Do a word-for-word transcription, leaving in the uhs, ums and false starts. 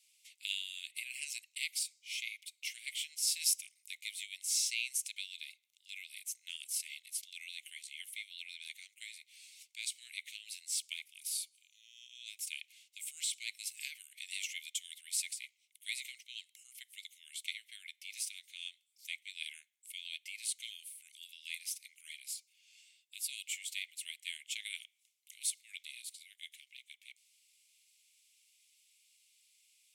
Uh, and it has an X-shaped traction system that gives you insane stability. Literally, it's not insane. It's literally crazy. Your feet will literally be like, I'm crazy. Best part, it comes in spikeless. Ooh, that's tight. The first spikeless ever in the history of the Tour three sixty. Crazy comfortable and perfect for the course. Get your pair at adidas dot com. Thank me later. Follow Adidas Golf for all the latest and greatest. That's all true statements right there. Check it out. Go support Adidas because they're a good company, good people.